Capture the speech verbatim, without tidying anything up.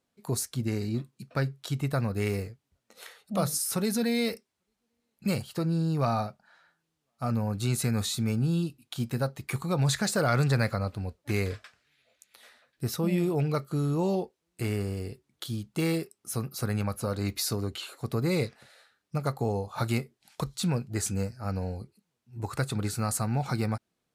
結構好きでいいっぱい聞いてたので、やっぱうん。それぞれね、人にはあの人生の節目に聴いてたって曲がもしかしたらあるんじゃないかなと思って、でそうういうん。音楽を、えー聞いてそ、それにまつわるエピソードを聞くことで、なんかこう、励、こっちもですね、あの、僕たちもリスナーさんも励ま